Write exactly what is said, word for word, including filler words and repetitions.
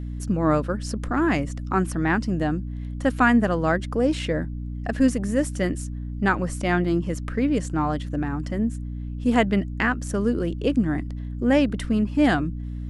was moreover surprised, on surmounting them, to find that a large glacier, of whose existence, notwithstanding his previous knowledge of the mountains, he had been absolutely ignorant, lay between him